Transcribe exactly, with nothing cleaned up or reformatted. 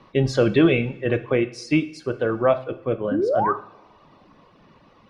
In so doing, it equates seats with their rough equivalents under